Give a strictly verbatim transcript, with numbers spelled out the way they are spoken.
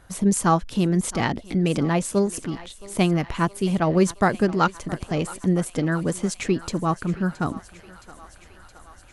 himself came instead and made a nice little speech, saying that Patsy had always brought good luck to the place and this dinner was his treat to welcome her home.